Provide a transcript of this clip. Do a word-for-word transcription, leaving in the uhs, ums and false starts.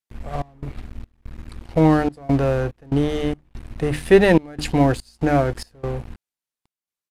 um, horns on the, the knee, they fit in much more snug. So